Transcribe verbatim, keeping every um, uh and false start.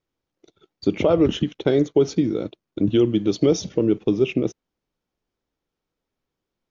The tribal chieftains will see that, and you'll be dismissed from your position as